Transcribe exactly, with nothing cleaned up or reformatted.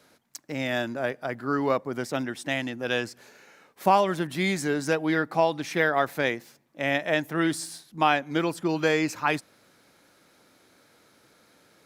And I, I grew up with this understanding that as followers of Jesus, that we are called to share our faith. And, and through my middle school days, high school,